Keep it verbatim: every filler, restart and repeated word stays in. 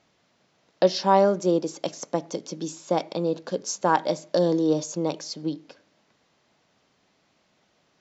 A trial date is expected to be set and it could start as early as next week